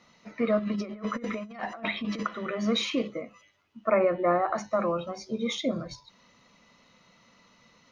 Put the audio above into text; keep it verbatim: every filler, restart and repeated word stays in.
Вперед видели укрепление архитектуры защиты, проявляя осторожность и решимость.